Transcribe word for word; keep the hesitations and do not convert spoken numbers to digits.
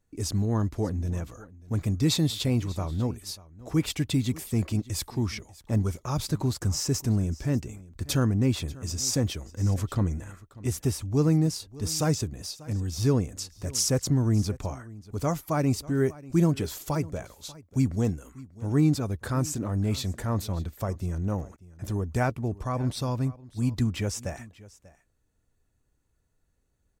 is more important than ever. When conditions change without notice, quick strategic thinking is crucial. And with obstacles consistently impending, determination is essential in overcoming them. It's this willingness, decisiveness, and resilience that sets Marines apart. With our fighting spirit, we don't just fight battles, we win them. Marines are the constant our nation counts on to fight the unknown. And through adaptable problem solving, we do just that.